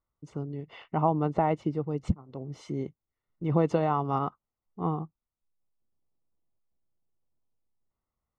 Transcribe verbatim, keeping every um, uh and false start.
子女，然后我们在一起就会抢东西，你会这样吗？嗯